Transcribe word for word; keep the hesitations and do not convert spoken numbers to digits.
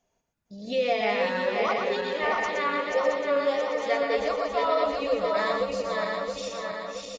Yeah, one thing you have to do is just remember that the young follow you around.